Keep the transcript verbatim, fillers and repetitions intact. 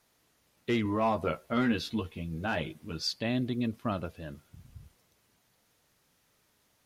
A rather earnest-looking knight was standing in front of him.